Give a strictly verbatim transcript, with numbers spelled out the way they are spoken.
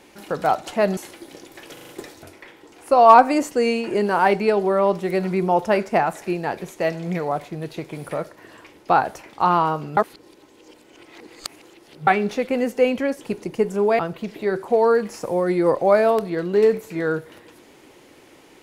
for about ten minutes. So obviously in the ideal world you're going to be multitasking, not just standing here watching the chicken cook. But um, frying chicken is dangerous. Keep the kids away. Um, keep your cords or your oil, your lids, your